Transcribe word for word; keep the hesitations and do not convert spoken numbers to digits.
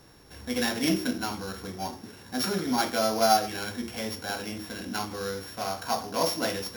We can have an infinite number if we want. And some of you might go, well, you know, who cares about an infinite number of uh, coupled oscillators?